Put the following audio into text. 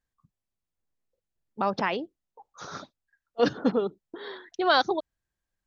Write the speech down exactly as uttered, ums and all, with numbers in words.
Báo cháy. Nhưng mà không